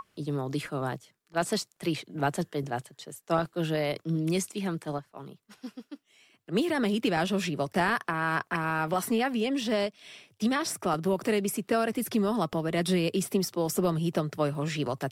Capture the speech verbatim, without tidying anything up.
ideme oddychovať. dvadsaťtri, dvadsaťpäť, dvadsaťšesť. To akože nestíham telefóny. My hráme hity vášho života a, a vlastne ja viem, že ty máš skladbu, o ktorej by si teoreticky mohla povedať, že je istým spôsobom hitom tvojho života.